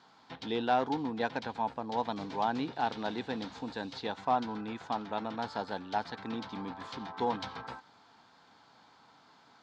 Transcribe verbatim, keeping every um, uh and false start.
Lehilahy roa no niakatra fampanoavana androany ary nalefa eny amin'ny fonjan'ny Tsiafa noho ny fanolanana zaza latsaky ny dimy amby folo taona.